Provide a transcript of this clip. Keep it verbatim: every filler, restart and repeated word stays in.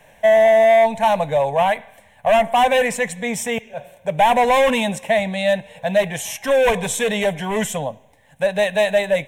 long time ago, right? Around five eighty-six B C, the Babylonians came in and they destroyed the city of Jerusalem. They, they, they, they